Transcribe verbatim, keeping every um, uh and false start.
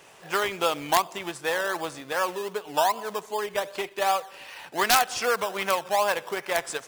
during the month he was there? Was he there a little bit longer before he got kicked out? We're not sure, but we know Paul had a quick exit.